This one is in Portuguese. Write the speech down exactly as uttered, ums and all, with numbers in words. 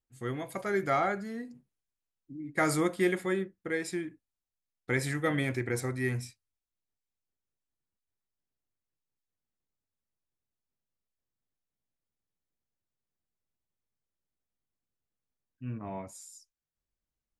Foi uma fatalidade e casou que ele foi para esse, para esse julgamento e para essa audiência. Nossa.